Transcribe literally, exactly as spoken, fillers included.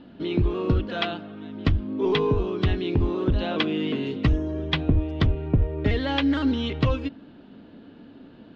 Mingota, oh, mia mingota we. Ela no mi ovi.